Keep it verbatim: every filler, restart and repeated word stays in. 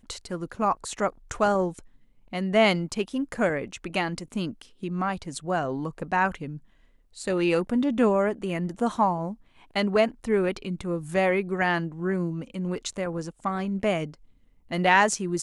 wept till the clock struck twelve, and then, taking courage, began to think he might as well look about him. So he opened a door at the end of the hall, and went through it into a very grand room in which there was a fine bed, and as he was